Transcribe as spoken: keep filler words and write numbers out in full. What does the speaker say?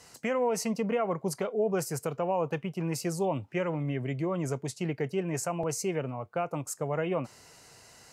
С первого сентября в Иркутской области стартовал отопительный сезон. Первыми в регионе запустили котельные самого северного Катангского района.